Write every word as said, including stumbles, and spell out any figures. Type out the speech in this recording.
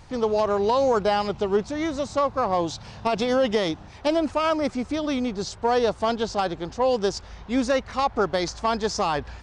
the water lower down at the roots, or use a soaker hose uh, to irrigate. And then finally, if you feel you need to spray a fungicide to control this, use a copper-based fungicide.